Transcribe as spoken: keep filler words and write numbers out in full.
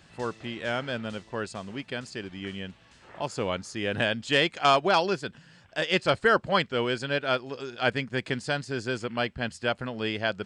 four p.m. And then, of course, on the weekend, State of the Union, also on C N N. Jake, uh, well, listen, it's a fair point, though, isn't it? Uh, I think the consensus is that Mike Pence definitely had the